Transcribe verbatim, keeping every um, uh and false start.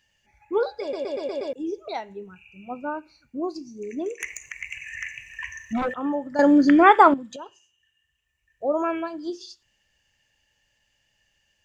Muz da İzmir'e bir madde. Moza, muz yiyelim. Ama o kadar muzu nereden bulacağız? Ormandan geç.